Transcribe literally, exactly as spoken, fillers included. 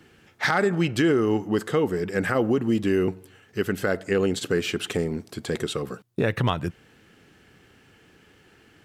How did we do with COVID, and how would we do if, in fact, alien spaceships came to take us over? Yeah, come on, dude.